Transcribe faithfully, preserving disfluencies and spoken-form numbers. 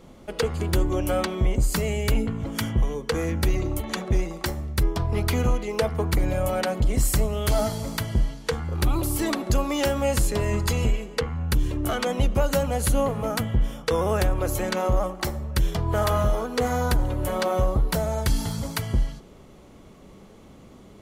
kidogo na misi. Oh baby, baby, nikirudi napokelewa na kisinga. Msimtumie message, ananipaga nasoma. Oh ya masela wangu nawaona, nawaona.